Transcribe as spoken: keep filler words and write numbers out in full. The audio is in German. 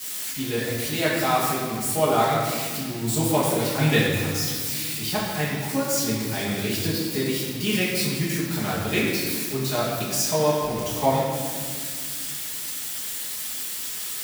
viele Erklärgrafiken und Vorlagen, die du sofort für dich anwenden kannst. Ich habe einen Kurzlink eingerichtet, der dich direkt zum YouTube-Kanal bringt, unter x hauer punkt com